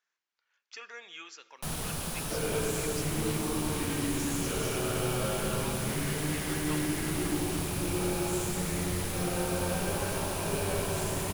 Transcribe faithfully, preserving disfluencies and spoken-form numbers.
Children use a controller to mix music.